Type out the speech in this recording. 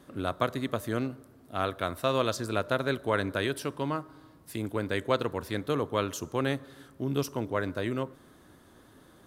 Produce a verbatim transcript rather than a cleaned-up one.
La participación ha alcanzado a las seis de la tarde el cuarenta y ocho coma cincuenta y cuatro por ciento, lo cual supone un dos coma cuarenta y uno por ciento.